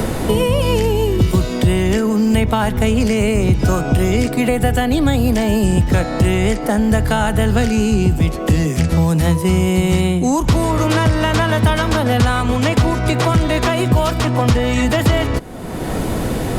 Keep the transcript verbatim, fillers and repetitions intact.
உற்று உன்னை பார்க்கையிலே தொற்று கிடைத்த தனிமையினை கற்று தந்த காதல் வழி விட்டு போனதே. ஊர் கூடும் நல்ல நல்ல தளங்கள் எல்லாம் உன்னை கூட்டிக் கொண்டு கை கோர்த்து கொண்டு இதை